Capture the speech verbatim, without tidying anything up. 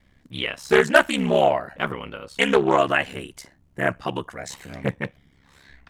Yes. There's nothing more. Everyone does. In the world I hate. That public restroom.